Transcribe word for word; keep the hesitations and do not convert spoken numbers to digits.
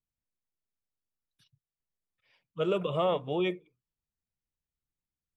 मतलब हाँ वो एक,